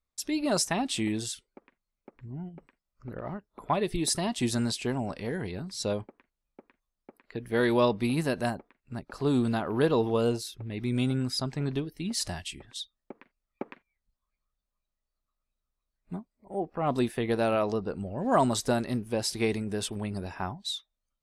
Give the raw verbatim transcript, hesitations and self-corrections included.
Speaking of statues, well, there are quite a few statues in this general area, so could very well be that that, that clue and that riddle was maybe meaning something to do with these statues. Well, we'll probably figure that out a little bit more. We're almost done investigating this wing of the house.